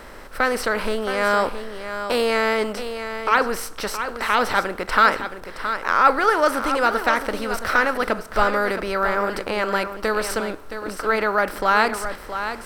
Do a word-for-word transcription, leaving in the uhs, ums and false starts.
Finally started hanging out, and I was just, I was having a good time. I really wasn't thinking about the fact that he was kind of like a bummer to be around, and like there were some greater red flags.